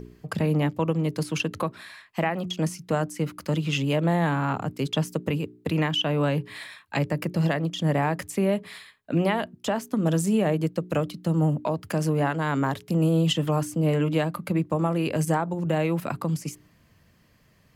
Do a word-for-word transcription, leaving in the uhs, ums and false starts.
Ukrajine a podobne. To sú všetko hraničné situácie, v ktorých žijeme a, a tie často pri, prinášajú aj, aj takéto hraničné reakcie. Mňa často mrzí a ide to proti tomu odkazu Jana a Martiny, že vlastne ľudia ako keby pomaly zabúdajú, v akom si